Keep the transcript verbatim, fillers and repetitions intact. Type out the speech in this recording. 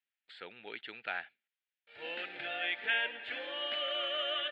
sống mỗi chúng ta. Hồn người khen Chúa,